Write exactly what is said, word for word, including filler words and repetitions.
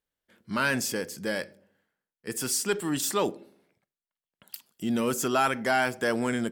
mindsets that it's a slippery slope. You know, it's a lot of guys that went in the